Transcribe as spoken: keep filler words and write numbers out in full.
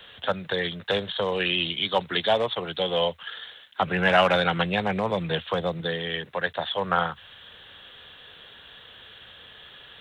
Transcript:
bastante intenso y, y complicado, sobre todo a primera hora de la mañana, ¿no? Donde fue donde por esta zona